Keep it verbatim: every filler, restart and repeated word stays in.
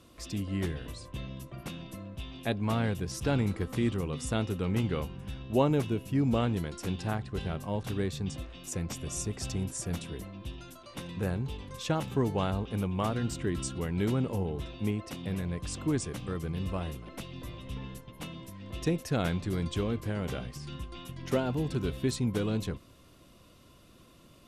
sixty years. Admire the stunning Cathedral of Santo Domingo, one of the few monuments intact without alterations since the sixteenth century. Then, shop for a while in the modern streets where new and old meet in an exquisite urban environment. Take time to enjoy paradise. Travel to the fishing village of